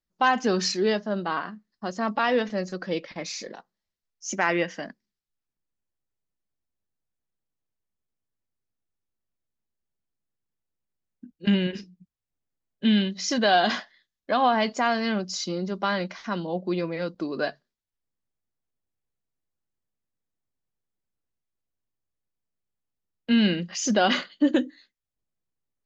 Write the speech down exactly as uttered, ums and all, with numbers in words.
八九十月份吧，好像八月份就可以开始了，七八月份。嗯嗯，是的。然后我还加了那种群，就帮你看蘑菇有没有毒的。嗯，是的。